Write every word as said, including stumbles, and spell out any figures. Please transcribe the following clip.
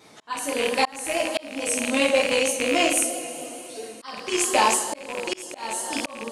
a celebrarse el diecinueve de este mes. Artistas, deportistas y